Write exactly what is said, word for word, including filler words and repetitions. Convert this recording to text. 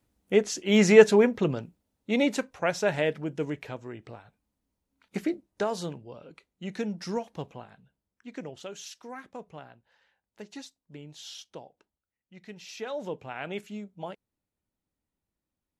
It's easier to implement. You need to press ahead with the recovery plan. If it doesn't work, you can drop a plan. You can also scrap a plan. They just mean stop. You can shelve a plan if you might